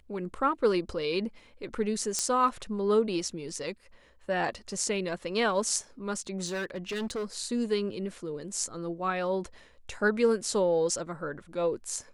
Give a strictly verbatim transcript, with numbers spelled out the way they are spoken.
When properly played, it produces soft, melodious music that, to say nothing else, must exert a gentle, soothing influence on the wild, turbulent souls of a herd of goats.